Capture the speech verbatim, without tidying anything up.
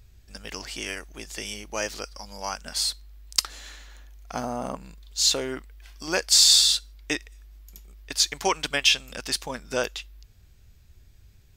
in the middle here with the wavelet on the lightness. Um, so let's, it, it's important to mention at this point that